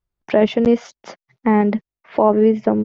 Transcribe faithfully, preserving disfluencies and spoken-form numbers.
Impressionists and Fauvism.